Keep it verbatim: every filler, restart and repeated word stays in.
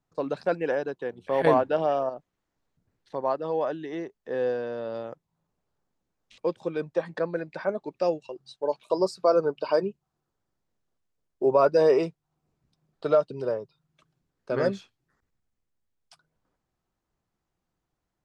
حصل دخلني العياده تاني. حلو. فبعدها فبعدها هو قال لي ايه آه... ادخل الامتحان، كمل امتحانك وبتاع وخلص. فرحت خلصت فعلا امتحاني، وبعدها ايه طلعت من العياده. تمام. ماشي.